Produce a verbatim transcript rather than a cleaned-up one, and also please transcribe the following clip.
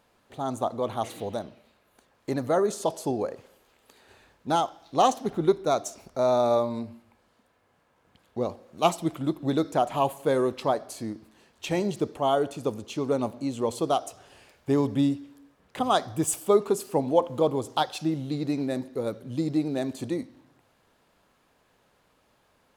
plans that God has for them in a very subtle way. Now, last week we looked at, um, well, last week look, we looked at how Pharaoh tried to change the priorities of the children of Israel so that they would be kind of like disfocused from what God was actually leading them, uh, leading them to do.